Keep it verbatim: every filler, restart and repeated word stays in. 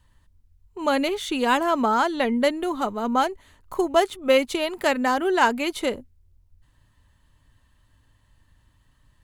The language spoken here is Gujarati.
મને શિયાળામાં લંડનનું હવામાન ખૂબ જ બેચેન કરનારું લાગે છે.